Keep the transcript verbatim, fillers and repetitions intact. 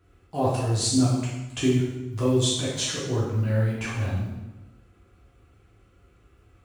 Author's note to those extraordinary trim.